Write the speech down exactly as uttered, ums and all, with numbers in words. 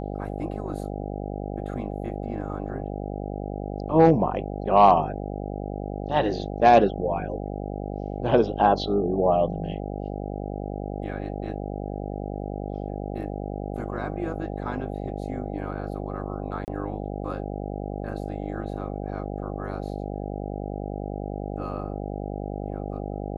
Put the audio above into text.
I think it was between fifty and a hundred. Oh my god. That is, that is wild. That is absolutely wild to me. Yeah, it, it, it, the gravity of it kind of hits you, you know, as a whatever nine-year-old, but as the years have, have progressed, the, you know, the,